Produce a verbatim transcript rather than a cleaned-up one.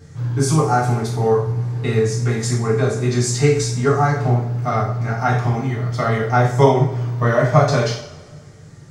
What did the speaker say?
This is what iPhone is for, is basically what it does. It just takes your iPhone, uh, not iPhone, your, sorry, your iPhone or your iPod Touch,